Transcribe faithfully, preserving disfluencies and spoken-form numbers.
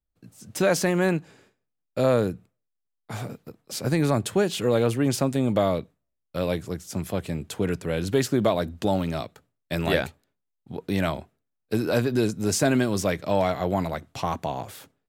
to that same end, uh, I think it was on Twitch, or like I was reading something about uh, like like some fucking Twitter thread. It's basically about like blowing up and like, yeah. you know, I think the the sentiment was like, oh, I, I want to like pop off.